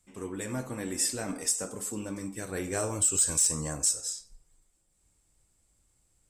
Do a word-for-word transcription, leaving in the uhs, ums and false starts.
El problema con el Islam está profundamente arraigado en sus enseñanzas.